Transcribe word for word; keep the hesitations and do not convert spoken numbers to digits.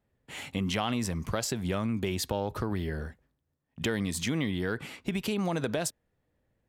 in Johnny's impressive young baseball career. During his junior year, he became one of the best